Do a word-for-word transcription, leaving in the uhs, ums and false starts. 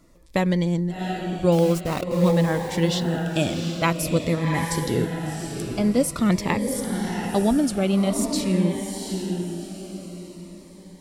feminine roles that women are traditionally in. That's what they were meant to do. In this context, a woman's readiness to